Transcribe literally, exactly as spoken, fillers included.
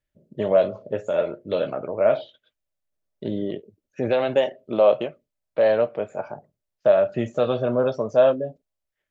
Igual está lo de madrugar y sinceramente lo odio, pero pues ajá. O sea, sí trato de ser muy responsable,